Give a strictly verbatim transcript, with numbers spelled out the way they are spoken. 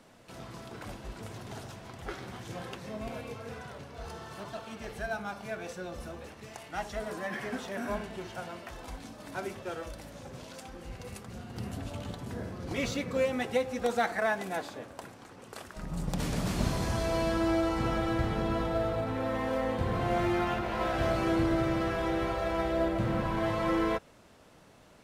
Cela mafia Weselowców na czele z Lenkiem, szefem Duszanem a Wiktorem. My szykujemy dzieci do zachrany nasze.